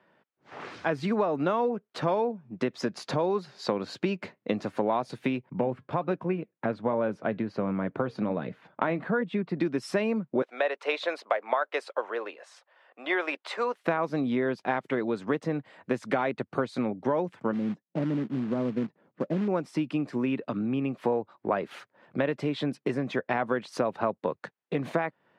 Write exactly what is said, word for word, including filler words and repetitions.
As you well know, Toe dips its toes, so to speak, into philosophy, both publicly as well as I do so in my personal life. I encourage you to do the same with Meditations by Marcus Aurelius. Nearly two thousand years after it was written, this guide to personal growth remains eminently relevant for anyone seeking to lead a meaningful life. Meditations isn't your average self-help book. In fact,